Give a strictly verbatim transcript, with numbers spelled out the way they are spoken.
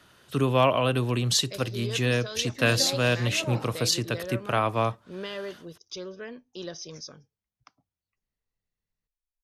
studoval, ale dovolím si tvrdit, že při té své dnešní profesi tak ty práva